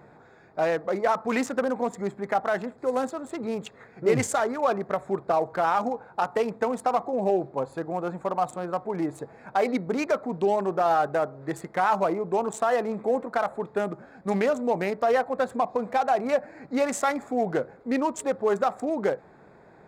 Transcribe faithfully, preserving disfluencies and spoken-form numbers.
É, e a polícia também não conseguiu explicar pra gente, porque o lance era o seguinte, hum. ele saiu ali pra furtar o carro, até então estava com roupa, segundo as informações da polícia. Aí ele briga com o dono da, da, desse carro, aí o dono sai ali, encontra o cara furtando no mesmo momento, aí acontece uma pancadaria e ele sai em fuga. Minutos depois da fuga,